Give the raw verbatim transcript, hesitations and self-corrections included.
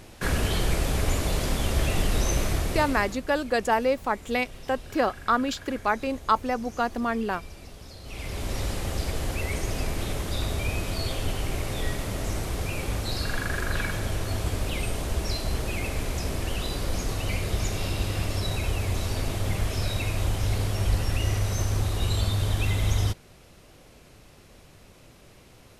त्या मॅजिकल गजाले फाटलें तथ्य आमीश त्रिपाटीन आपल्या बुकांत मांडलां.